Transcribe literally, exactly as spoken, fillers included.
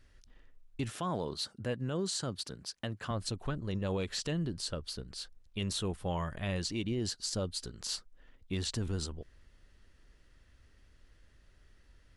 It follows that no substance, and consequently no extended substance, insofar as it is substance, is divisible.